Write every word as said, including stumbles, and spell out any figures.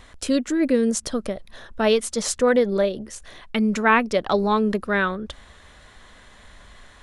Two dragoons took it by its distorted legs and dragged it along the ground.